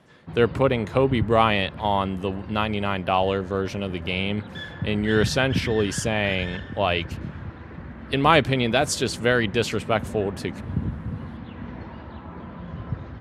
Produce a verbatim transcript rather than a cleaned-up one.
they're putting Kobe Bryant on the ninety-nine dollar version of the game, and you're essentially saying, like, in my opinion, that's just very disrespectful to